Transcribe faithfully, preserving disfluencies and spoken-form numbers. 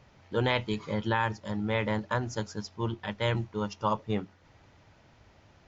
Lunatics at large and made an unsuccessful attempt to stop him.